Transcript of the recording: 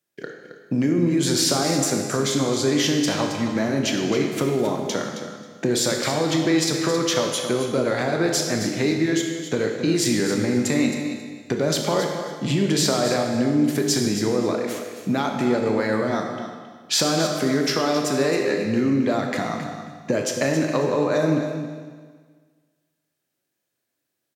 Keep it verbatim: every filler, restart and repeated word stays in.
Noom uses science and personalization to help you manage your weight for the long term. Their psychology-based approach helps build better habits and behaviors that are easier to maintain. The best part? You decide how Noom fits into your life, not the other way around. Sign up for your trial today at Noom dot com. That's N O O M